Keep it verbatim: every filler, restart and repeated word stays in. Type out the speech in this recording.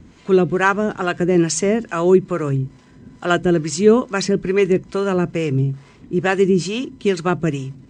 Col·laborava a la cadena SER a Hoy por Hoy. A la televisió va ser el primer director de l'A P M i va dirigir Qui els va parir,